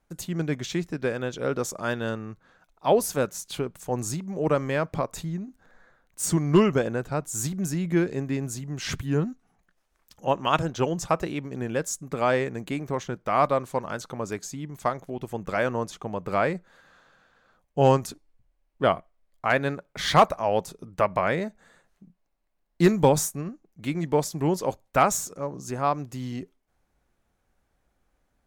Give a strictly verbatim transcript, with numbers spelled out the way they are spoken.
Team in der Geschichte der N H L, das einen Auswärtstrip von sieben oder mehr Partien zu null beendet hat. Sieben Siege in den sieben Spielen. Und Martin Jones hatte eben in den letzten drei einen Gegentorschnitt da dann von eins Komma siebenundsechzig, Fangquote von dreiundneunzig Komma drei und ja, einen Shutout dabei in Boston gegen die Boston Bruins. Auch das, äh, sie haben die